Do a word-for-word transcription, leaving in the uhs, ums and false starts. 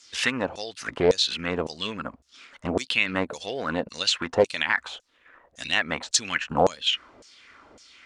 The thing that holds the gas is made of aluminum, and we can't make a hole in it unless we take an axe, and that makes too much noise.